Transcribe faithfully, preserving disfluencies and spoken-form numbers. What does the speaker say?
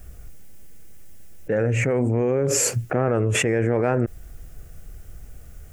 The Last of Us, cara, não chega a jogar.